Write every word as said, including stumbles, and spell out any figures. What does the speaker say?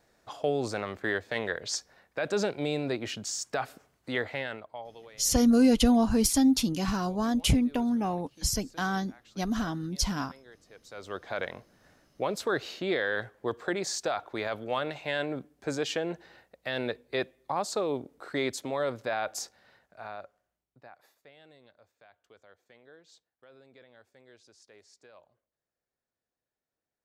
holes in them for your fingers. That doesn't mean that you should stuff your hand all the way. 細妹約咗我去新田嘅下灣村東路食晏飲下午茶。As we're cutting. Once we're here, we're pretty stuck. We have one hand position, and it also creates more of that, uh, that fanning effect with our fingers, rather than getting our fingers to stay still.